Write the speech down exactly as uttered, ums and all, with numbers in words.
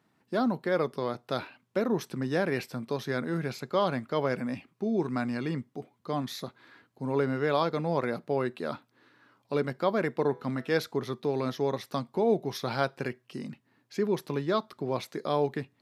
Jaanu kertoo, että perustimme järjestön tosiaan yhdessä kahden kaverini Puurman ja Limppu kanssa, kun olimme vielä aika nuoria poikia. Olimme kaveriporukkamme keskuudessa tuolloin suorastaan koukussa hätrikkiin. Sivusto oli jatkuvasti auki